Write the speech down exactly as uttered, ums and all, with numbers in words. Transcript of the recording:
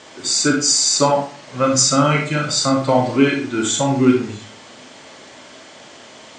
sept cent vingt-cinq Saint-André de Sangoni